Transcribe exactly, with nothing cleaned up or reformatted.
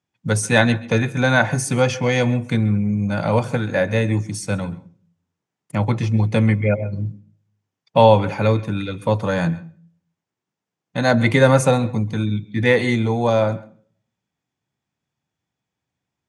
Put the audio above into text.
بس يعني ابتديت اللي أنا أحس بيها شوية ممكن أواخر الإعدادي وفي الثانوي. يعني ما كنتش مهتم بيها أوي. اه بالحلاوة الفترة يعني. أنا قبل كده مثلا كنت الابتدائي اللي هو